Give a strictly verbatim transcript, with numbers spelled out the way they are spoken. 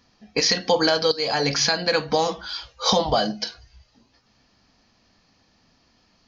es el poblado de Alexander von Humboldt.